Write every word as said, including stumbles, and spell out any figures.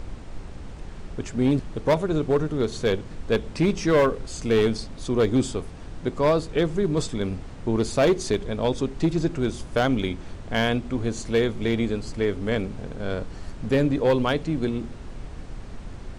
which means the Prophet is reported to have said that teach your slaves Surah Yusuf, because every Muslim who recites it and also teaches it to his family and to his slave ladies and slave men, uh, then the Almighty will